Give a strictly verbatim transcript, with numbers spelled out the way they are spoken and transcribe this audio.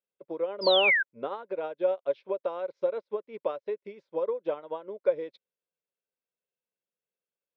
પુરાણમાં નાગ રાજા અશ્વતાર સરસ્વતી પાસેથી સ્વરો જાણવાનું કહે છે.